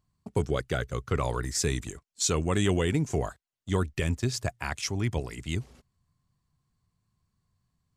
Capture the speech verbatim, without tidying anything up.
of what Geico could already save you. So what are you waiting for? Your dentist to actually believe you?